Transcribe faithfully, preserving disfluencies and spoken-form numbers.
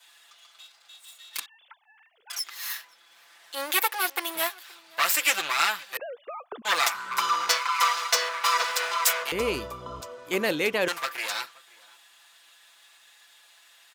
இங்க எதுக்கு நிறுத்துனீங்க? பசிக்குதுமா, போலாம். ஏய், என்ன லேட் ஆயிடும் பாக்குறியா?